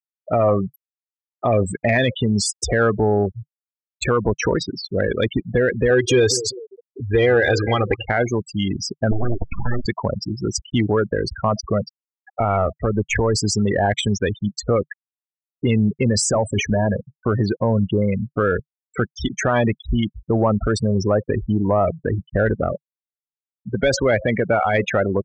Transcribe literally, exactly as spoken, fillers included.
of of Anakin's terrible terrible choices, right? Like they're they're just there as one of the casualties and one of the consequences. This key word there is consequence uh, for the choices and the actions that he took in in a selfish manner for his own gain, for for keep, trying to keep the one person in his life that he loved, that he cared about. The best way I think of that I try to look